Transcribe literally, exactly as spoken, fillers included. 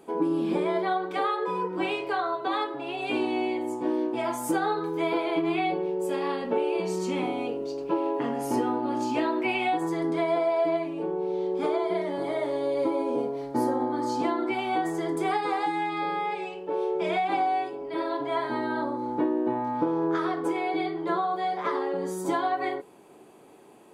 Me head on got me weak on my knees. Yeah, something inside me's changed. I was so much younger yesterday. Hey, so much younger yesterday. Hey, now, now I didn't know that I was starving.